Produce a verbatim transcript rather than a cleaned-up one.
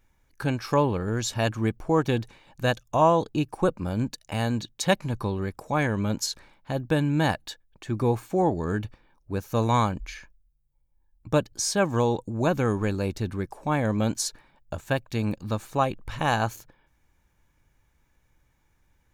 Controllers had reported that all equipment and technical requirements had been met to go forward with the launch. But several weather-related requirements affecting the flight path